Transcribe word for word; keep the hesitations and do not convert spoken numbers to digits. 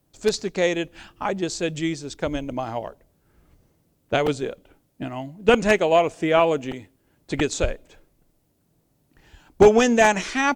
sophisticated. I just said, Jesus, come into my heart. That was it. You know, it doesn't take a lot of theology to get saved. But when that happens,